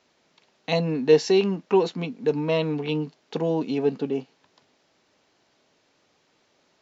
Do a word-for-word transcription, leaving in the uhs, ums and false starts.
and the saying clothes make the man ring true even today